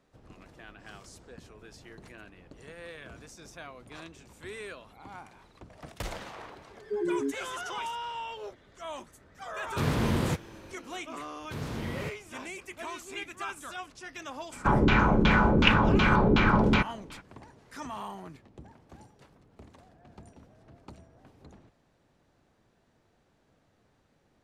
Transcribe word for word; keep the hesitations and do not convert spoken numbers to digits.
On account of how special this here gun is. Yeah, this is how a gun should feel. Ah. Oh, Jesus Christ! Oh! Oh! That's a... You're bleeding! Oh, Jesus! You need to go see the doctor! Self-check in the holster! Don't! Come on!